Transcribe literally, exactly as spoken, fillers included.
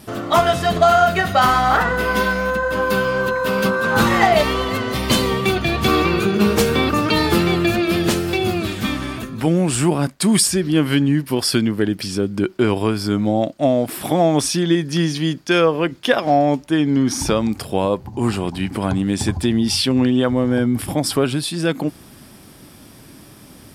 On ne se drogue pas. Hey. Bonjour à tous et bienvenue pour ce nouvel épisode de Heureusement en France. Il est dix-huit heures quarante et nous sommes trois aujourd'hui pour animer cette émission. Il y a moi-même, François, je suis accompagné